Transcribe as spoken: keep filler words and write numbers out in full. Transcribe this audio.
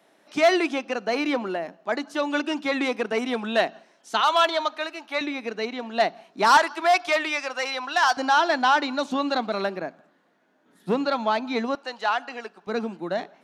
கேள்வி கேட்கிற தைரியம் இல்ல, படிச்சவங்களுக்கும் கேள்வி கேட்கிற தைரியம் இல்ல, சாமானிய மக்களுக்கும் கேள்வி கேட்கிற தைரியம் இல்ல, யாருக்குமே கேள்வி கேட்கிற தைரியம் இல்ல. அதனால நாடு இன்னும் சுதந்திரம் பெறலைங்கிறார். சுதந்திரம் வாங்கி எழுபத்தஞ்சு ஆண்டுகளுக்கு பிறகும் கூட